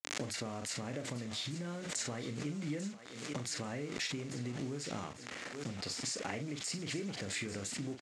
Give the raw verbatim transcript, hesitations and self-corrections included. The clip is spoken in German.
Und zwar zwei davon in China, zwei in Indien und zwei stehen in den U S A. Und das ist eigentlich ziemlich wenig dafür, dass E-Book